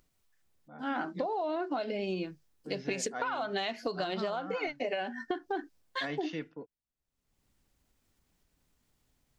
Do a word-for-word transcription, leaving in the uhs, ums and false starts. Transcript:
Ah, boa, olha aí. É o principal, aí, né? Fogão ah, e geladeira. Aí, tipo,